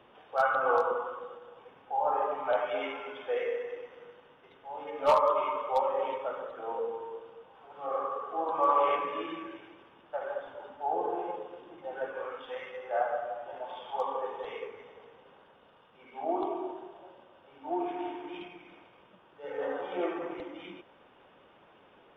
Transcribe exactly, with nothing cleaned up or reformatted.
quando il cuore di Maria e Giuseppe e poi gli occhi e il cuore dei pastori furono riempiti dallo stupore e dalla dolcezza della sua presenza. Di lui, di lui